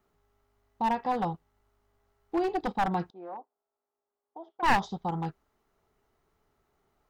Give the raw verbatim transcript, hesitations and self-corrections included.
Παρακαλώ, πού είναι το φαρμακείο; Πώς πάω στο φαρμακείο;